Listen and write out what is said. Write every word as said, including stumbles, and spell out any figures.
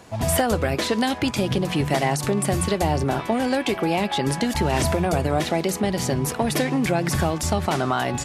Celebrex should not be taken if you've had aspirin-sensitive asthma or allergic reactions due to aspirin or other arthritis medicines or certain drugs called sulfonamides.